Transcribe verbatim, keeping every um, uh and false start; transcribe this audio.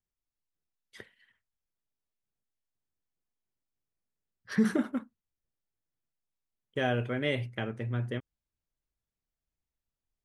Claro, René Descartes,